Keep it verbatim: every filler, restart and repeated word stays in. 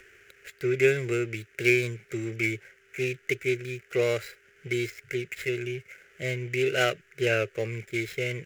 Students will be trained to be critically cross-descriptionally and build up their communication